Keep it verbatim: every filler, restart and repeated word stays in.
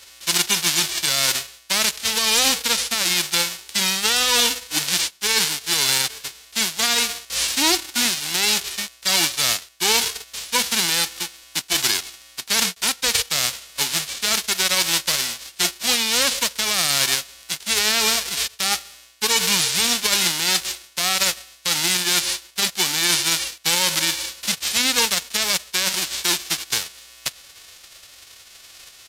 sobretudo do judiciário, para que uma outra saída, que não o despejo violento, que vai simplesmente causar dor, sofrimento e pobreza. Eu quero atestar ao Judiciário Federal do meu país que eu conheço aquela área e que ela está produzindo alimentos para famílias camponesas, pobres, que tiram daquela terra o seu sustento.